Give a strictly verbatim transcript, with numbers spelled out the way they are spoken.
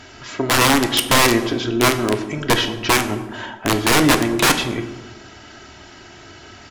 From my own experience as a learner of English and German, I value engaging